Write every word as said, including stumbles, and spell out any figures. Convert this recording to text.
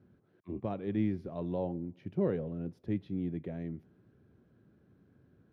Mm. But it is a long tutorial and it's teaching you the game